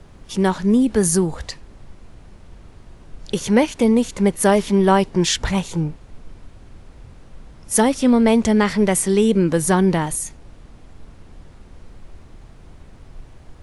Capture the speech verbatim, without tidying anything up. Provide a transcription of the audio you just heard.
ich noch nie besucht. Ich möchte nicht mit solchen Leuten sprechen. Solche Momente machen das Leben besonders.